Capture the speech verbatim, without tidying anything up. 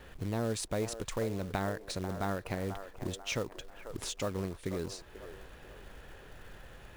The narrow space between the barracks and the barricade was choked with struggling figures.